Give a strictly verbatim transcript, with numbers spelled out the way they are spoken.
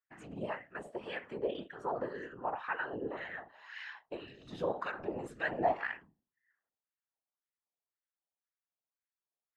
فيها، بس هي ابتدائي تظل المرحلة الجوكر بالنسبة لنا يعني.